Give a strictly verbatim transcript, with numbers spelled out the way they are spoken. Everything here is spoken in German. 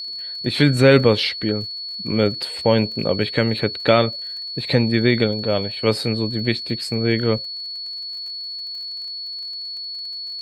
Ich will selber spielen mit Freunden, aber ich kann mich halt gar, ich kenne die Regeln gar nicht. Was sind so die wichtigsten Regeln?